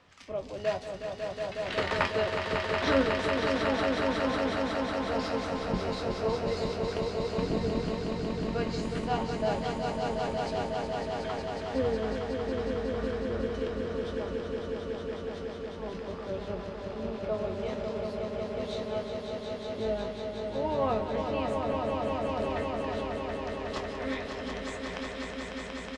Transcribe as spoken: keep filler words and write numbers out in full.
прогуляться. Два часа. Никого нет. О,